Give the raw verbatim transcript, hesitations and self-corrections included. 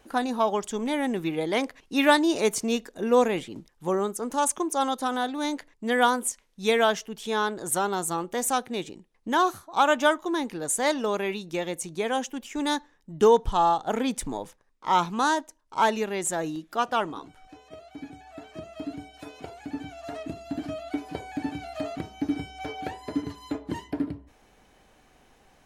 քանի հաղորդումները նվիրել ենք Իրանի էթնիկ լոռերին, որոնց ընթացքում ծանոթանալու ենք նրանց երաժշտության զանազան տեսակներին: Նախ առաջարկում ենք լսել լոռերի գեղեցիկ երաժշտությունը դոփա ռիթմով, Ահմադ Ալիռեզայի կատարմամբ: